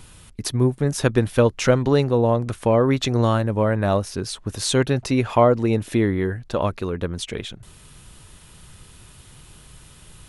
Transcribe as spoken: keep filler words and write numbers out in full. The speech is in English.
Its movements have been felt trembling along the far-reaching line of our analysis with a certainty hardly inferior to ocular demonstration.